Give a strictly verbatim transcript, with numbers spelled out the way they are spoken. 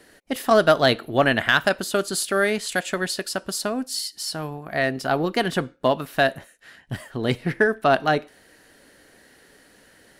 It felt about like one and a half episodes of story stretched over six episodes. So, and I will get into Boba Fett later, but like,